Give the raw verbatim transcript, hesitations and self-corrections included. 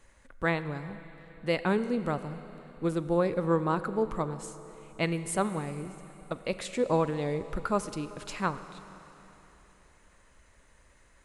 Branwell, their only brother, was a boy of remarkable promise and in some ways of extraordinary precocity of talent.